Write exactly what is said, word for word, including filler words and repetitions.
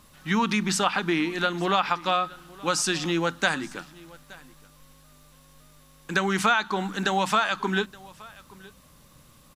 يودي بصاحبه إلى الملاحقة والسجن والتهلكة. إن وفائكم إن وفائكم